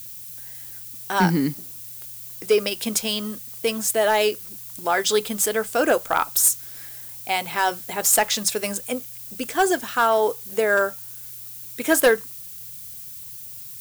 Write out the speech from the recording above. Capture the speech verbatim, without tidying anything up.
Uh, mm-hmm. They may contain things that I largely consider photo props and have, have sections for things. And because of how they're, because they're